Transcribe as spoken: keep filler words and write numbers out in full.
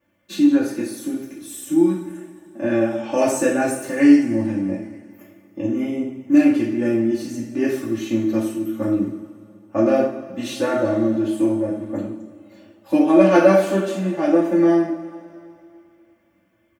چیز است که سود سود حاصل از ترید مهمه. یعنی نه اینکه بیایم یه چیزی بفروشیم تا سود کنیم. حالا بیشتر در موردش صحبت میکنیم. خب حالا هدف شد چی؟ هدف من